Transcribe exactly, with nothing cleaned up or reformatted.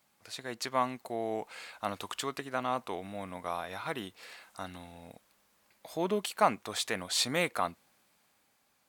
私が一番こうあの特徴的だなと思うのが、やはりあの報道機関としての使命感